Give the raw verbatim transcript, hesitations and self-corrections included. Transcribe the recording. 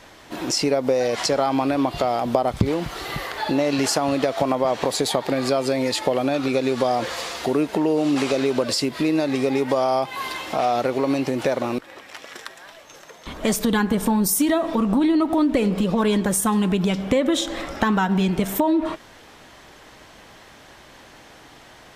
sira be cera mane maka barakliu ne lisang ida konaba proses aprendizaje ng escola ne ligali ba curriculum ligali ba disiplina ligali ba uh, regulamento interno. Estudante fon sira orgulho no contente orientação na bediak tebes tamba ambiente fon